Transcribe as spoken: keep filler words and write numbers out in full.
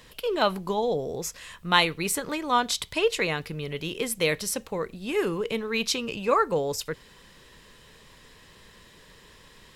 Speaking of goals, my recently launched Patreon community is there to support you in reaching your goals for